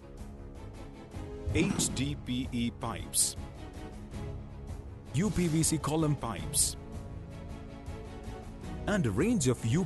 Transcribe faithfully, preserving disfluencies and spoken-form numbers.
H D P E pipes, U P V C column pipes, and a range of U